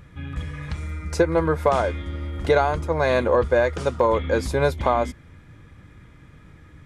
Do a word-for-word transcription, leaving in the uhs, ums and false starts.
Tip number five. Get onto land or back in the boat as soon as possible.